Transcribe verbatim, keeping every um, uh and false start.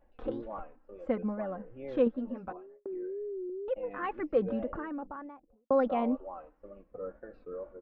Kate, said Marilla, shaking him by the hand. I forbid you to climb up on that table again.